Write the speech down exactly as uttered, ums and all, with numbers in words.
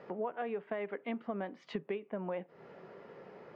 What are your favourite implements to beat them with?